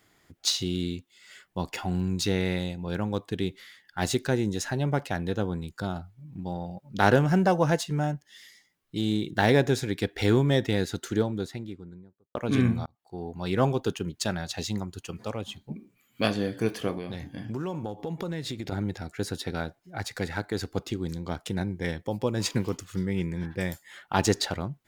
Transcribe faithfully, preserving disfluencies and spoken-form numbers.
치 뭐 경제 뭐 이런 것들이 아직까지 인제 사 년밖에 안 되다 보니까 뭐 나름 한다고 하지만 이 나이가 들수록 이렇게 배움에 대해서 두려움도 생기고 능력도 떨어지는 것 음. 같고 뭐 이런 것도 좀 있잖아요. 자신감도 좀 떨어지고. 맞아요. 그렇더라고요. 네. 예. 물론 뭐 뻔뻔해지기도 합니다. 그래서 제가 아직까지 학교에서 버티고 있는 것 같긴 한데 뻔뻔해지는 것도 분명히 있는데 아재처럼.